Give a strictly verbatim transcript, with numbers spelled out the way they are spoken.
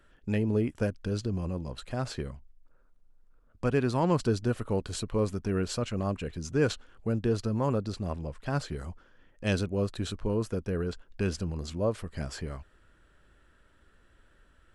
namely that Desdemona loves Cassio. But it is almost as difficult to suppose that there is such an object as this when Desdemona does not love Cassio, as it was to suppose that there is Desdemona's love for Cassio.